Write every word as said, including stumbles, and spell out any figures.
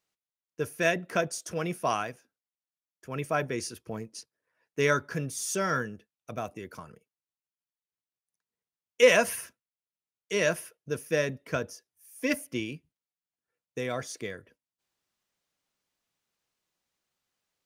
The Fed cuts twenty-five, twenty-five basis points. They are concerned about the economy. If, if the Fed cuts fifty, they are scared.